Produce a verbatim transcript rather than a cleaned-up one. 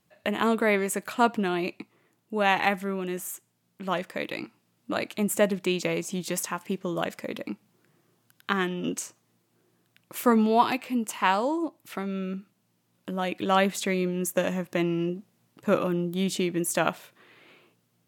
an Algrave is a club night where everyone is live coding. Like, instead of D Js, you just have people live coding. And from what I can tell from, like, live streams that have been put on YouTube and stuff,